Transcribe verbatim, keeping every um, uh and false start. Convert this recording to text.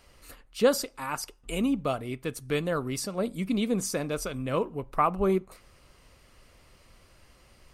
Just ask anybody that's been there recently. You can even send us a note. We'll probably